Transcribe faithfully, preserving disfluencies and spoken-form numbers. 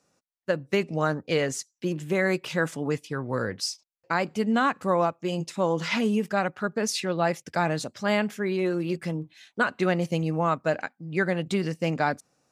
The big one is be very careful with your words. I did not grow up being told, hey, you've got a purpose, your life, God has a plan for you. You can not do anything you want, but you're going to do the thing God's